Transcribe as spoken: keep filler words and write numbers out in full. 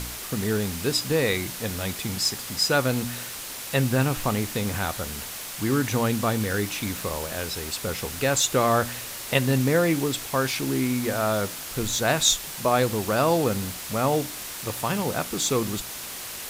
premiering this day in nineteen sixty-seven, and then a funny thing happened. We were joined by Mary Chieffo as a special guest star, and then Mary was partially uh, possessed by Laurel, and, well, the final episode was